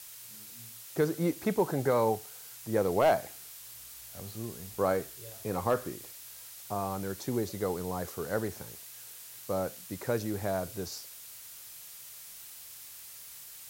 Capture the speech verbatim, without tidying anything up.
Because mm-hmm. people can go the other way. Absolutely. Right? Yeah. In a heartbeat. Uh, and there are two ways to go in life for everything. But because you had this